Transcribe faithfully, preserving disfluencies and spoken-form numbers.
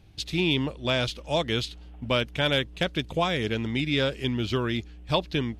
team last August, but kind of kept it quiet, and the media in Missouri helped him